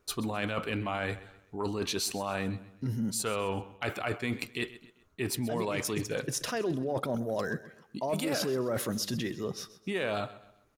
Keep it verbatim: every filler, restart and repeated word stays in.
would line up in my religious line. Mm-hmm. So I, th- I think it it's more I mean, likely it's, it's, that it's titled "Walk on Water." Obviously, yeah. a reference to Jesus. Yeah,